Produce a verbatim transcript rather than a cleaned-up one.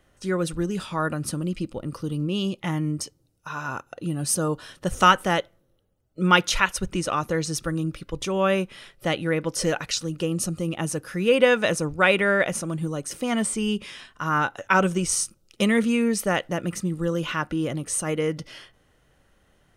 year was really hard on so many people, including me. And, uh, you know, so the thought that my chats with these authors is bringing people joy, that you're able to actually gain something as a creative, as a writer, as someone who likes fantasy, uh, out of these interviews, that that makes me really happy and excited.